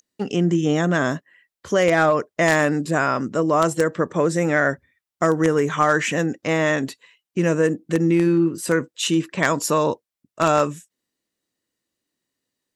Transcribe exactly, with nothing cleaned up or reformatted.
Indiana play out, and um, the laws they're proposing are are really harsh. And and you know the the new sort of chief counsel of